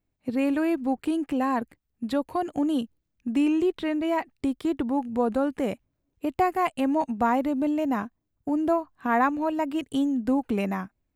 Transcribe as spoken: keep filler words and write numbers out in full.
Railway booking clerk ᱡᱚᱠᱷᱚᱱ ᱩᱱᱤ Delhi train ᱨᱮᱭᱟᱜ ᱴᱤᱠᱤᱴ ᱵᱩᱠ ᱵᱚᱫᱚᱞᱛᱮ ᱮᱴᱟᱜᱟᱜ ᱮᱢᱚᱜ ᱵᱟᱭ ᱨᱮᱵᱮᱱ ᱞᱮᱱᱟ ᱩᱱᱫᱚ ᱦᱟᱲᱟᱢ ᱦᱚᱲ ᱞᱟᱹᱜᱤᱫ ᱤᱧ ᱫᱩᱠ ᱞᱮᱱᱟ ᱾